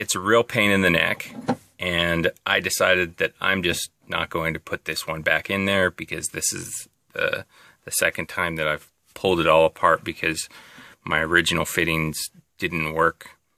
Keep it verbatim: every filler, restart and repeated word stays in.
it's a real pain in the neck, and I decided that I'm just not going to put this one back in there, because this is the, the second time that I've pulled it all apart because my original fittings didn't work.